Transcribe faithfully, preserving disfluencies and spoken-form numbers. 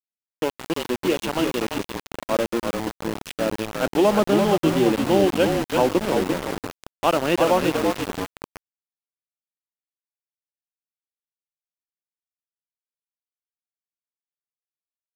yaşaman gerekiyor. Aradığın aradığın çıkardığın. Yani bulamadığın oldu diyelim. Ne olacak? Kaldı mı? Kaldı. Aramaya devam edecek.